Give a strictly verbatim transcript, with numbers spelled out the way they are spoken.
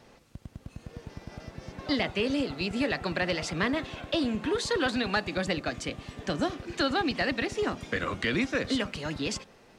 La tele, el vídeo, la compra de la semana e incluso los neumáticos del coche. Todo, todo a mitad de precio. ¿Pero qué dices? Lo que oyes.